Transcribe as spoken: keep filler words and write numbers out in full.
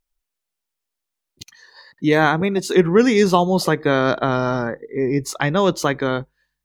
Yeah, I mean, it's it really is almost like a uh, it's I know it's like a